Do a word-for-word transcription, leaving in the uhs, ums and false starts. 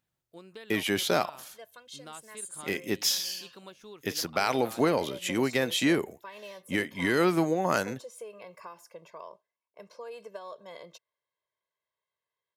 is yourself. It's, it's a battle of wills. It's you against you. You're, you're the one. Purchasing and cost control, employee development and